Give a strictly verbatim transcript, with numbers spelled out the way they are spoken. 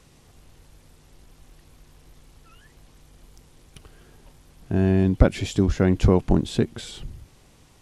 And battery still showing twelve point six.